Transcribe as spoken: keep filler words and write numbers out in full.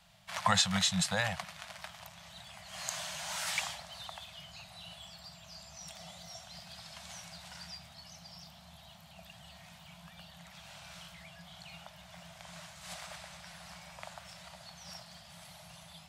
progressively since there.